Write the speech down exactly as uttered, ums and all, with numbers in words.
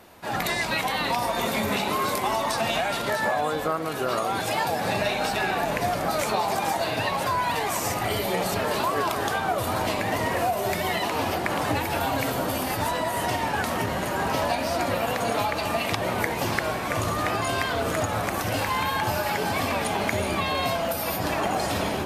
Always on the job.